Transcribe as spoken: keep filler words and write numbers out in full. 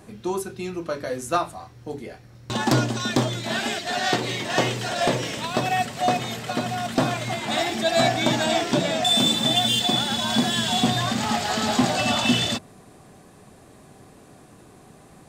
दो से तीन रुपए का इजाफा हो गया है।